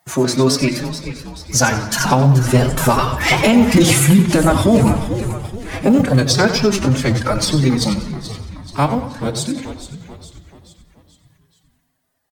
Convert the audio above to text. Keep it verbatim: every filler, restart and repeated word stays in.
bevor es losgeht. Sein Traum wird wahr. Endlich fliegt er nach Rom. Er nimmt eine Zeitschrift und fängt an zu lesen. Aber plötzlich